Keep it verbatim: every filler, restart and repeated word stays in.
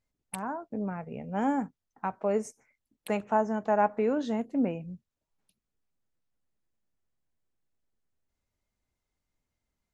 Ave Maria, né? Ah, pois tem que fazer uma terapia urgente mesmo.